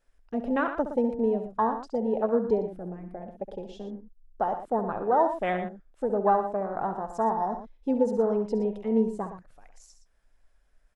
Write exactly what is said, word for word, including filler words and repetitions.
I cannot bethink me of aught that he ever did for my gratification, but for my welfare, for the welfare of us all, he was willing to make any sacrifice.